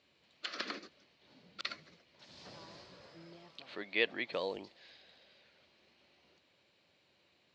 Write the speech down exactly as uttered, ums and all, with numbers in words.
Forget recalling.